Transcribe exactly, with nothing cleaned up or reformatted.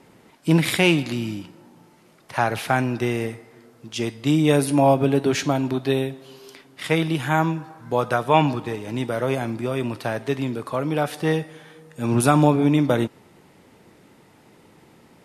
این خیلی ترفند جدی از مقابل دشمن بوده، خیلی هم با دوام بوده، یعنی برای انبیای متعدد این به کار می رفته. امروز هم ما ببینیم برای